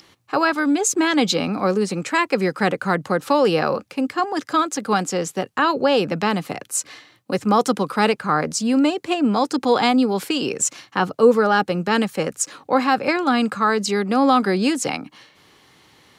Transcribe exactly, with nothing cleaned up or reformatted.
However, mismanaging or losing track of your credit card portfolio can come with consequences that outweigh the benefits. With multiple credit cards, you may pay multiple annual fees, have overlapping benefits, or have airline cards you're no longer using.